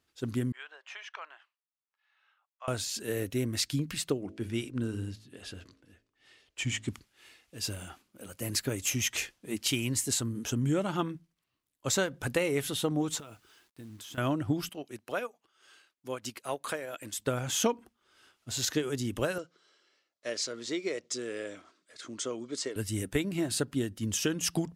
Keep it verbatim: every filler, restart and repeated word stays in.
som bliver myrdet af tyskerne. Og øh, det er maskinpistol bevæbnede, altså øh, tyske, altså, eller danskere i tysk øh, tjeneste, som, som myrder ham. Og så et par dage efter, så modtager den sørgende hustru et brev, hvor de afkræver en større sum, og så skriver de i brevet, altså hvis ikke at, øh, at hun så udbetaler de her penge her, så bliver din søn skudt